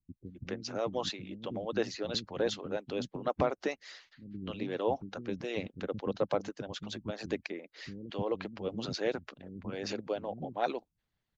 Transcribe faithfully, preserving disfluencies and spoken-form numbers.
y pensábamos y tomamos decisiones por eso, ¿verdad? Entonces, por una parte, nos liberó, tal vez de, pero por otra parte tenemos consecuencias de que todo lo que podemos hacer eh, puede ser bueno o malo.